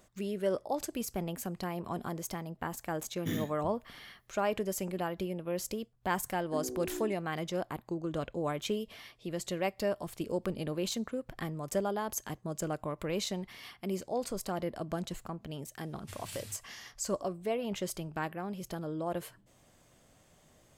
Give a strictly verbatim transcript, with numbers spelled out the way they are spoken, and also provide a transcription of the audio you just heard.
We will also be spending some time on understanding Pascal's journey overall. Prior to the Singularity University, Pascal was portfolio manager at google dot org. He was director of the Open Innovation Group and Mozilla Labs at Mozilla Corporation, and he's also started a bunch of companies and nonprofits. So a very interesting background. He's done a lot of